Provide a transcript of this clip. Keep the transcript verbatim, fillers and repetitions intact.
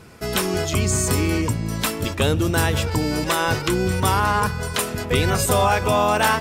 De ser, ficando na espuma do mar. Pena só agora.